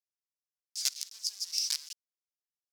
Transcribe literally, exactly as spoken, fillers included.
Vergib uns unsere Schuld